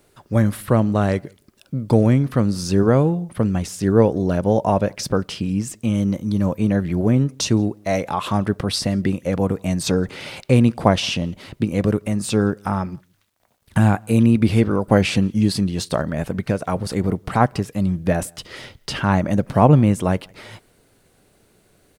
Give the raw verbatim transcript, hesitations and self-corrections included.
went from like going from zero, from my zero level of expertise in, you know, interviewing to a one hundred percent being able to answer any question, being able to answer um, uh, any behavioral question using the STAR method, because I was able to practice and invest time. And the problem is like,